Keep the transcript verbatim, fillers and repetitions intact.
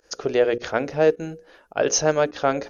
vaskuläre Krankheiten, Alzheimer-Krankheit